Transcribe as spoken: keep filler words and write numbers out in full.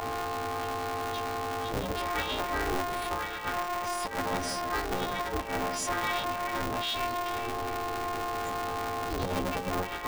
Side from the shaking.